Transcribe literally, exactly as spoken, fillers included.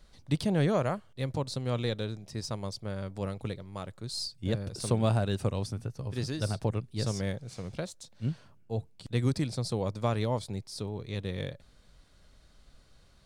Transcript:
Det kan jag göra. Det är en podd som jag leder tillsammans med våran kollega Marcus. Yep, eh, som, som var här i förra avsnittet av precis, den här podden. Yes. Som, är, som är präst. Mm. Och det går till som så att varje avsnitt så är det